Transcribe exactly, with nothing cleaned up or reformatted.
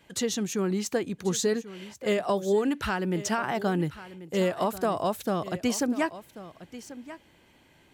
til som journalister i Bruxelles øh, og runde parlamentarikerne øh, oftere og oftere. Og det, som jeg